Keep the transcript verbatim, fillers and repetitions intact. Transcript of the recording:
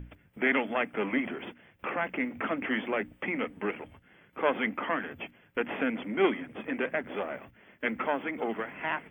They don't like the leaders, cracking countries like peanut brittle, causing carnage that sends millions into exile, and causing over half